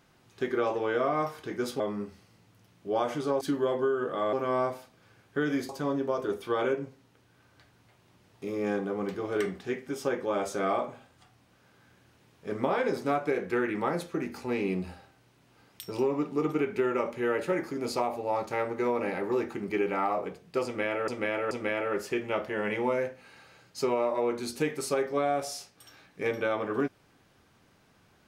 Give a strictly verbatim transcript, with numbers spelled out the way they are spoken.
Take it all the way off. Take this one. Washers all two rubber uh, one off. Here are these I'm telling you about. They're threaded. And I'm going to go ahead and take this sight glass out. And mine is not that dirty. Mine's pretty clean. There's a little bit, little bit of dirt up here. I tried to clean this off a long time ago, and I, I really couldn't get it out. It doesn't matter. It doesn't matter. It doesn't matter. It's hidden up here anyway. So uh, I would just take the sight glass, and uh, I'm going to rinse.